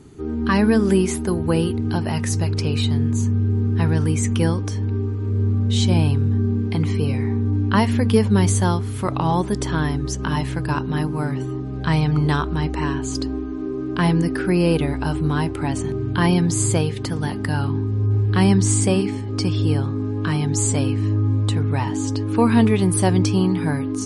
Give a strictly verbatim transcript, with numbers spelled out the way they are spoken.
I release the weight of expectations. I release guilt, shame, and fear. I forgive myself for all the times I forgot my worth. I am not my past. I am the creator of my present. I am safe to let go. I am safe to heal. I am safe to rest. four hundred seventeen hertz.